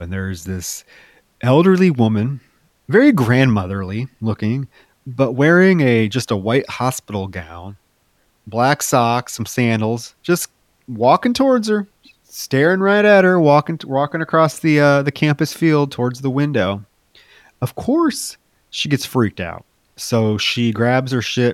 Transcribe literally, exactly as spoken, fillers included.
And there's this elderly woman, very grandmotherly looking, but wearing a just a white hospital gown, black socks, some sandals, just walking towards her, staring right at her, walking walking across the uh, the campus field towards the window. Of course, she gets freaked out. So she grabs her shit,